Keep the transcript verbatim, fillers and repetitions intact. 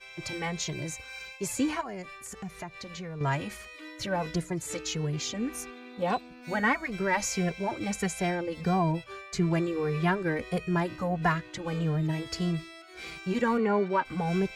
to mention is, you see how it's affected your life throughout different situations? Yep. When I regress you, it won't necessarily go to when you were younger. It might go back to when you were nineteen. You don't know what moment